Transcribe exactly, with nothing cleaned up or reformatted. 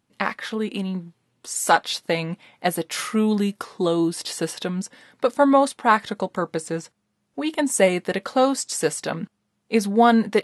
actually any such thing as a truly closed system, but for most practical purposes, we can say that a closed system is one that